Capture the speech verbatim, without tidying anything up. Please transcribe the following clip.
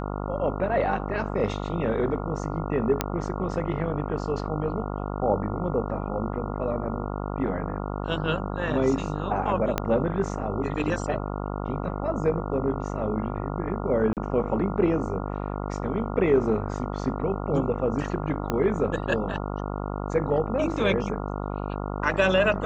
Oh, pera aí, até a festinha eu ainda consegui entender porque você consegue reunir pessoas com o mesmo hobby. Vamos adotar hobby pra não falar nada pior, né? Aham, é, Mas sim, é um ah, agora hobby. plano de saúde, Deveria quem tá, ser. quem tá fazendo plano de saúde de rigor? Eu falo empresa. Porque se tem uma empresa se, se propondo a fazer esse tipo de coisa, pô, você é golpe na Então, é que certa. a galera